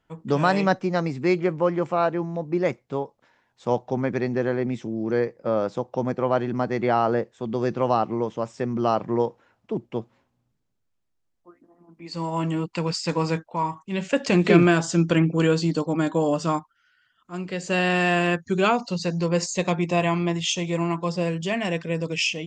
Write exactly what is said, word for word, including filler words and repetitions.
Ok. Domani mattina mi sveglio e voglio fare un mobiletto. So come prendere le misure, eh, so come trovare il materiale, so dove trovarlo, so assemblarlo, tutto. Bisogno, tutte queste cose qua. In effetti anche a Sì, me ha sempre incuriosito come cosa, anche se più che altro se dovesse capitare a me di scegliere una cosa del genere, credo che scegliessi